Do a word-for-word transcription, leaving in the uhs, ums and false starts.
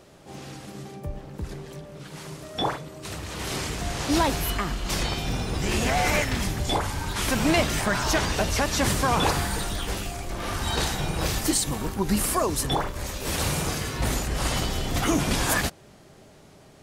Lights out. The end! Submit for ju a touch of frost. This moment will be frozen.